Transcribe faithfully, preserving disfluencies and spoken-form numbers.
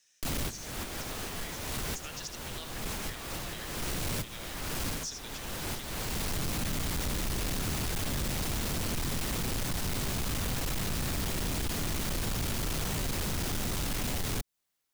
It's not just a beloved movie on your, you know, your signature.